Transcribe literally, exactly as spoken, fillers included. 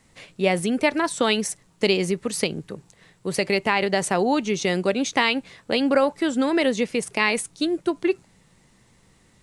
e as internações, treze por cento. O secretário da Saúde, Jean Gorenstein, lembrou que os números de fiscais quintuplicaram